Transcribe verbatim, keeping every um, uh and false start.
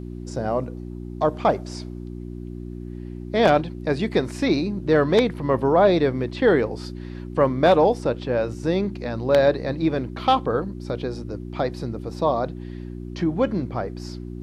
sound are pipes. And as you can see, they're made from a variety of materials, from metal such as zinc and lead and even copper, such as the pipes in the facade, to wooden pipes.